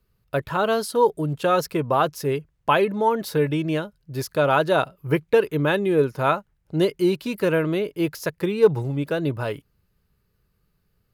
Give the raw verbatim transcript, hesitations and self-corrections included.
अठारह सौ उनचास के बाद से पाइडमोंट सर्डिनिया, जिसका राजा विक्टर एम्मनुऐल था, ने एकीकरण में एक सक्रिय भूमिका निभाई।